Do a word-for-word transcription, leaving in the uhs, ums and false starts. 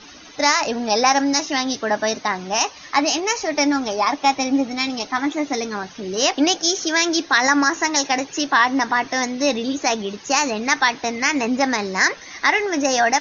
இவங்க எல்லாரும் தான் சிவாங்கி கூட போயிருக்காங்க. அது என்ன ஷூட்டுன்னு உங்க யாருக்கா தெரிஞ்சதுன்னா நீங்க கமெண்ட்ஸ்ல சொல்லுங்க மக்களே. இன்னைக்கு சிவாங்கி பல மாசங்கள் கழிச்சு பாடின பாட்டு வந்து ரிலீஸ் ஆகிடுச்சு. அது என்ன பாட்டுன்னா நெஞ்சமெல்லாம். அருண் விஜயோட